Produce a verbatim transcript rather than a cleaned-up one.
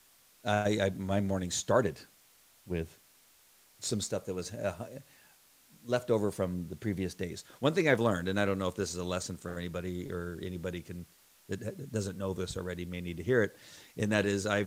I, I my morning started with some stuff that was uh, left over from the previous days. One thing I've learned, and I don't know if this is a lesson for anybody or anybody can that doesn't know this already may need to hear it, and that is I